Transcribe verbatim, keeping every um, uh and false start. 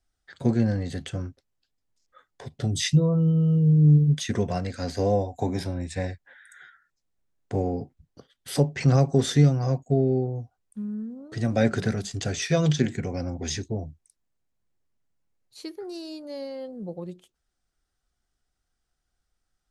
거기는 이제 좀 보통 신혼지로 많이 가서 거기서는 이제 뭐 서핑하고 수영하고 그냥 말 음. 그대로 진짜 휴양 즐기러 가는 곳이고 시드니는 뭐 어디